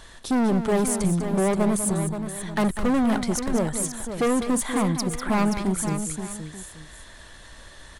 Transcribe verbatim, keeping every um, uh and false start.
He embraced him more than a son, and pulling out his purse, filled his hands with crown pieces.